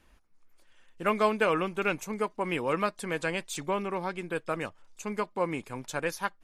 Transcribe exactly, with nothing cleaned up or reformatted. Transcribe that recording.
이런 가운데 언론들은 총격범이 월마트 매장의 직원으로 확인됐다며 총격범이 경찰에 사,